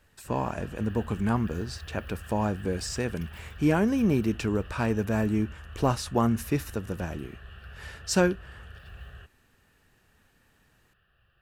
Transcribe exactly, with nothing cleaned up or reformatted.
five and the book of Numbers, chapter five, verse seven, he only needed to repay the value plus one-fifth of the value. So